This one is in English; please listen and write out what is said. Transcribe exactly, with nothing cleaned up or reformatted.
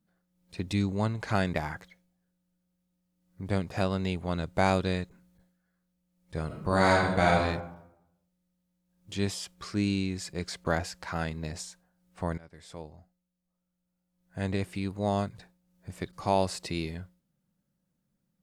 to do one kind act. Don't tell anyone about it. Don't brag about it. Just please express kindness for another soul. And if you want, if it calls to you,